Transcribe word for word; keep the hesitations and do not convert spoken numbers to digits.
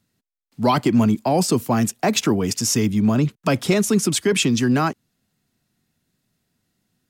Rocket Money also finds extra ways to save you money by canceling subscriptions you're not